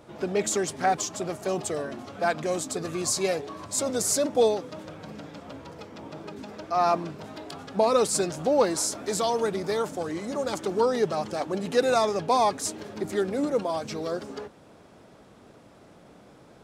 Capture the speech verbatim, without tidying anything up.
The mixer's patched to the filter, that goes to the V C A. So the simple um, monosynth voice is already there for you. You don't have to worry about that. When you get it out of the box, if you're new to modular,